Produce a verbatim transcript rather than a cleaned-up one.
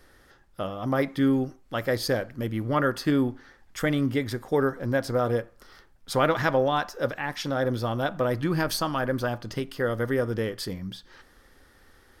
Uh, I might do, like I said, maybe one or two training gigs a quarter, and that's about it. So I don't have a lot of action items on that, but I do have some items I have to take care of every other day, it seems.